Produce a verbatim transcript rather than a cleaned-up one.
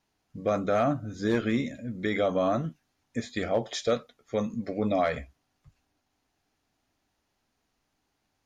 Bandar Seri Begawan ist die Hauptstadt von Brunei.